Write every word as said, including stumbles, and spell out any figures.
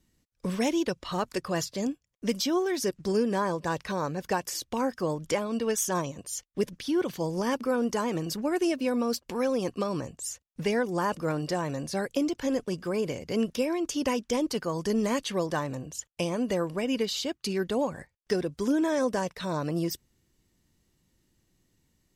Ready to pop the question? The jewelers at Blue Nile dot com have got sparkle down to a science with beautiful lab-grown diamonds worthy of your most brilliant moments. Their lab-grown diamonds are independently graded and guaranteed identical to natural diamonds, and they're ready to ship to your door. Go to Blue Nile dot com and use